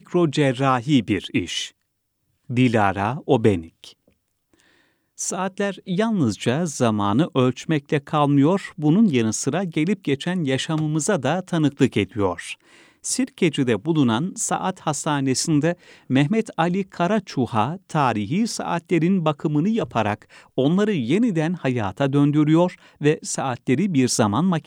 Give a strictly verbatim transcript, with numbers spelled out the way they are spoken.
Mikrocerrahi bir iş. Dilara Obenik. Saatler yalnızca zamanı ölçmekle kalmıyor, bunun yanı sıra gelip geçen yaşamımıza da tanıklık ediyor. Sirkeci'de bulunan Saat Hastanesi'nde Mehmet Ali Karaçuha tarihi saatlerin bakımını yaparak onları yeniden hayata döndürüyor ve saatleri bir zaman makinesi